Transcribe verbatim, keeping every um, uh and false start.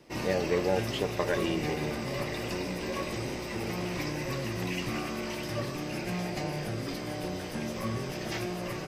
Yan, ganyan ko siya pakainin.